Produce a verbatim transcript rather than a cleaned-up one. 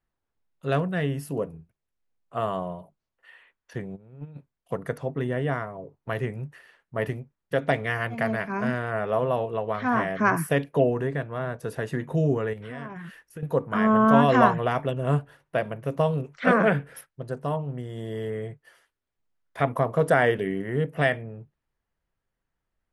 แล้วในส่วนเอ่อถึงผลกระทบระยะยาวหมายถึงหมายถึงจะแต่งงานยังไงคะกันอ่ะอ่าแล้วเราเราวางแผค่ะนค่ะเซตโกด้วยกันว่าจะใช้ชีวิตคู่อะไรเงี้ยค่ะซึ่งกฎหอ๋อมายมันก็รองค่ะรับแล้วเนอะแต่มันจะต้อง ค่ะ มันจะต้องมีทำความเข้าใจหรือแพลน